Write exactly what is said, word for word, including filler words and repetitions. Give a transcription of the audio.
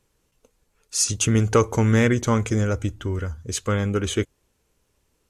Si cimentò con merito anche nella pittura, esponendo le sue